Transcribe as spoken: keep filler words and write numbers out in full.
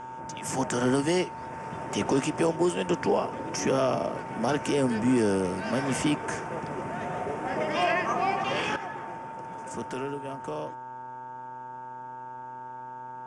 Il faut te relever. Tes coéquipiers ont besoin de toi. Tu as marqué un but euh, magnifique. Il faut te relever encore.